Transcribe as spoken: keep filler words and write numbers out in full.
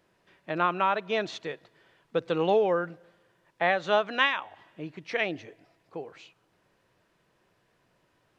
And I'm not against it. But the Lord, as of now, He could change it, of course.